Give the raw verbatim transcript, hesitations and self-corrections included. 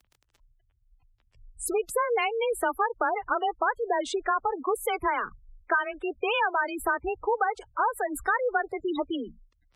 સ્વિટ્ઝરલેન્ડની સફર પર અમે પથદર્શિકા પર ગુસ્સે થયા કારણ કે તે અમારી સાથે ખૂબ જ અસંસ્કારી વર્તતી હતી.